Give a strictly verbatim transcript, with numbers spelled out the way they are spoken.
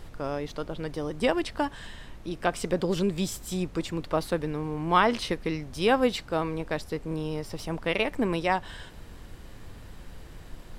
и что должна делать девочка, и как себя должен вести почему-то по-особенному мальчик или девочка. Мне кажется, это не совсем корректным, и я